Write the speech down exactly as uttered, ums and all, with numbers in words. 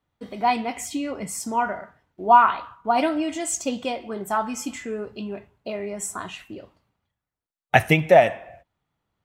that the guy next to you is smarter. Why? Why don't you just take it when it's obviously true in your area slash field? I think that